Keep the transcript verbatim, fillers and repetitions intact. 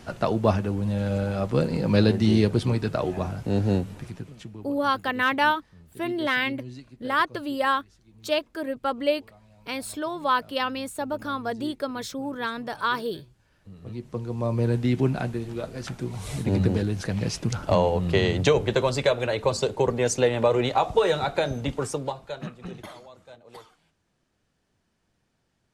tak ubah dia punya apa ni melody apa semua kita tak ubah. Mm-hmm. Kita cuba. उहा Canada, Finland, Latvia, check Republic ऐं Slovakia में सभ खां वधीक मशहूर रांदि आहे. Bagi penggemar melodi pun ada juga kat situ. Jadi kita balancekan kat situ lah. Oh, okey. Jom kita kongsikan mengenai konsert Kurnia Slam yang baru ini. Apa yang akan dipersembahkan dan juga ditawarkan oleh